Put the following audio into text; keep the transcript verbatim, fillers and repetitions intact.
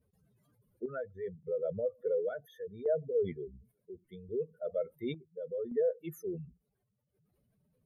Un exemple de mot creuat seria boirum, obtingut a partir de boira i fum.